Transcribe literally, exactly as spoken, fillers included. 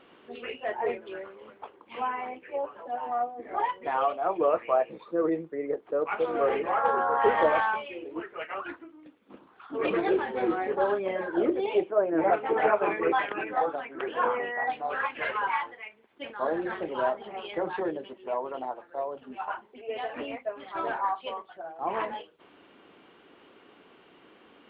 Why I feel so all alone. Now, now look, why I'm still waiting for you to get soaked and worried. Filling in, you just keep filling in. All you need to think about, go sure it is a cell. We're going to have a solid defense. Alright.